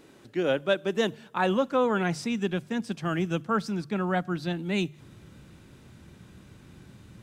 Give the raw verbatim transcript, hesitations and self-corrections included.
good. But, but then I look over and I see the defense attorney, the person that's going to represent me.